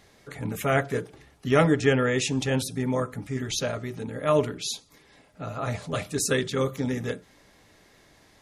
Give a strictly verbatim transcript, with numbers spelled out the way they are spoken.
And the fact that the younger generation tends to be more computer savvy than their elders. Uh, I like to say jokingly that